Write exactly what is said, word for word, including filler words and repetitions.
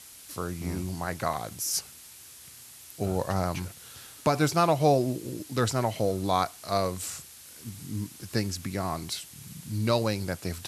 for you, mm. my gods. Or, um, but there's not a whole there's not a whole lot of things beyond knowing that they've